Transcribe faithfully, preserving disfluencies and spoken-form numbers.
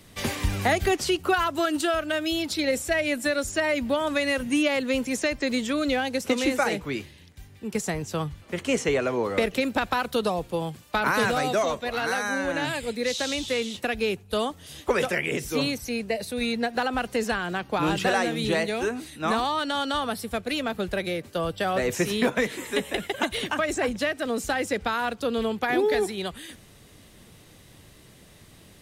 Eccoci qua, buongiorno amici, le sei e zero sei, buon venerdì, è il ventisette di giugno, anche sto mese. Che ci fai qui? In che senso? Perché sei al lavoro? Perché pa- parto dopo, parto ah, dopo, dopo per la laguna, ah. direttamente il traghetto. Come il traghetto? Sì, sì, de- sui, na- dalla Martesana qua. Non ce l'hai un jet? No? no, no, no, ma si fa prima col traghetto. Cioè, Beh, sì. Poi sai, jet non sai se partono, non fai uh. un casino.